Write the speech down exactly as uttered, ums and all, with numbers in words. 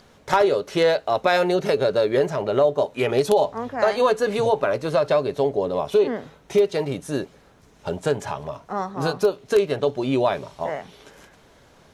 它有贴呃 BioNTech 的原厂的 logo 也没错。Okay. 那因为这批货本来就是要交给中国的嘛，所以贴简体字很正常嘛。嗯，这这这一点都不意外嘛。哦。对。